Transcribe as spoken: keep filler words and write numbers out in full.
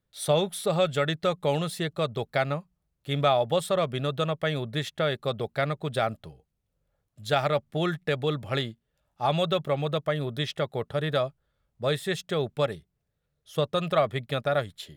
ସଉକ୍ ସହ ଜଡ଼ିତ କୌଣସି ଏକ ଦୋକାନ କିମ୍ବା ଅବସର ବିନୋଦନ ପାଇଁ ଉଦ୍ଦିଷ୍ଟ ଏକ ଦୋକାନକୁ ଯାଆନ୍ତୁ, ଯାହାର ପୁଲ୍ ଟେବୁଲ୍ ଭଳି ଆମୋଦପ୍ରମୋଦ ପାଇଁ ଉଦ୍ଦିଷ୍ଟ କୋଠରୀର ବୈଶିଷ୍ଟ୍ୟ ଉପରେ ସ୍ୱତନ୍ତ୍ର ଅଭିଜ୍ଞତା ରହିଛି ।